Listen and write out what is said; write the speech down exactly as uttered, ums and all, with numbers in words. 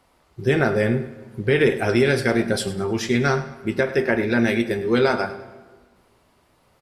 Dena den, bere adierazgarritasun nagusiena bitartekari lana egiten duela da.